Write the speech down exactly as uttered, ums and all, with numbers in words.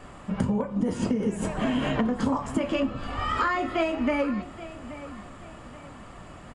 important this is. And the clock's ticking. I think they